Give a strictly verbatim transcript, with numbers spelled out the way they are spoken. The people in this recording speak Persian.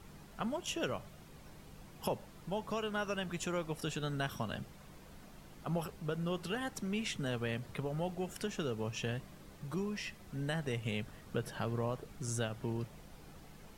اما چرا؟ خب ما کار نداریم که چرا گفته شده نخوانیم، اما به ندرت میشنویم که با ما گفته شده باشه گوش ندهیم به تورات، زبور